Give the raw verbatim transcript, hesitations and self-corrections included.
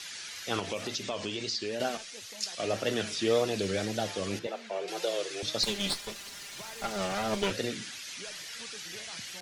e hanno partecipato ieri sera alla premiazione dove hanno dato anche la Palma d'Oro, non so se hai visto. Ah,